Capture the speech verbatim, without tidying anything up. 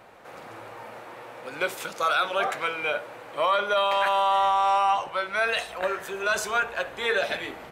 ونلف طال عمرك بال هلا بالملح والفلفل الاسود اديله يا حبيبي.